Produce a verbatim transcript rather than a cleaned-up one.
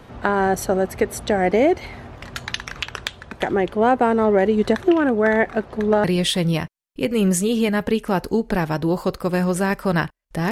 Uh, so let's get started. I've got my glove on already. You definitely want to wear a glove. Riešenia. Jedným z nich je napríklad úprava dôchodkového zákona, tak